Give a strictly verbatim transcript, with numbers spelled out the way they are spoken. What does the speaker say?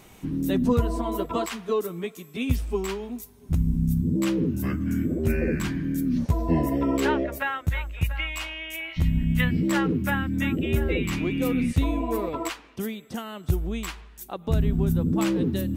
They put us on the bus and go to Mickey D's food. Talk about Mickey D's. Just talk about Mickey D's. We go to SeaWorld three times a week. A buddy with a partner that